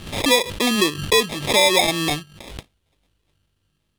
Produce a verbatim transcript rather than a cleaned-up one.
sie unu eji chọọ ya mma.